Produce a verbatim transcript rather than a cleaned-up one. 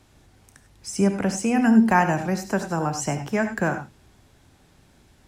S'hi aprecien encara restes de la séquia que.